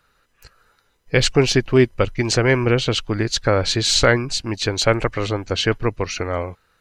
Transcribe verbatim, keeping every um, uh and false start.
És constituït per quinze membres escollits cada sis anys mitjançant representació proporcional.